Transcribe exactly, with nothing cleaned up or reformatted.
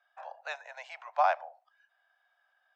in, in the Hebrew Bible,